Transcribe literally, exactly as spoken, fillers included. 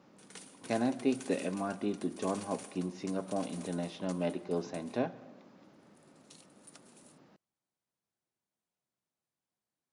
Can I take the M R T to Johns Hopkins Singapore International Medical Centre?